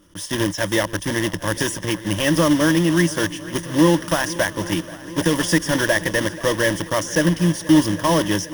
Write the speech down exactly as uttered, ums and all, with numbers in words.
Students have the opportunity to participate in hands-on learning and research with world-class faculty. With over six hundred academic programs across seventeen schools and colleges,